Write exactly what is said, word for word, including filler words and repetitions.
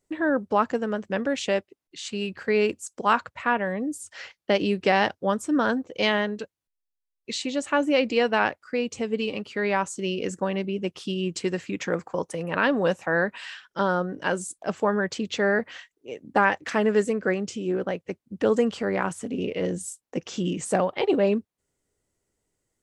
her block of the month membership, she creates block patterns that you get once a month. And she just has the idea that creativity and curiosity is going to be the key to the future of quilting. And I'm with her. Um, as a former teacher, that kind of is ingrained to you, like the building curiosity is the key. So anyway,